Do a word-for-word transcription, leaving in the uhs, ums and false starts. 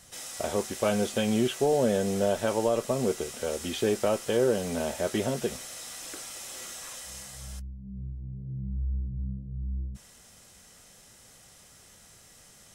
I hope you find this thing useful and uh, have a lot of fun with it. Uh, be safe out there, and uh, happy hunting.